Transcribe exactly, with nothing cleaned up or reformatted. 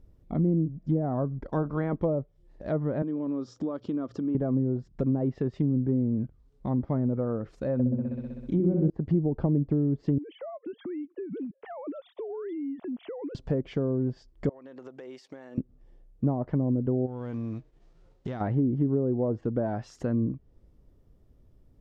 I mean, yeah, our our grandpa, ever anyone was lucky enough to meet him, he was the nicest human being on planet Earth. And even with the people coming through, seeing the shop this week, they've been telling us stories and showing us pictures, going into the basement, knocking on the door, and yeah, he, he really was the best. And